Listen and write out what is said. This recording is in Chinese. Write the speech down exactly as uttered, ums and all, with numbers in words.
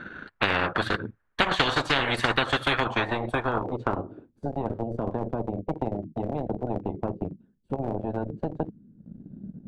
呃，不是，当时是这样预测，但是最后决定最后一场世界的分手对快艇一点颜面都不能给快艇，所以我觉得这这。